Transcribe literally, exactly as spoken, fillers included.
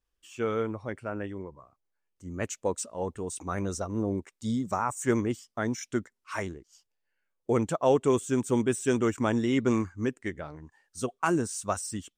ich äh, noch ein kleiner Junge war. Die Matchbox-Autos, meine Sammlung, die war für mich ein Stück heilig. Und Autos sind so ein bisschen durch mein Leben mitgegangen. So alles, was sich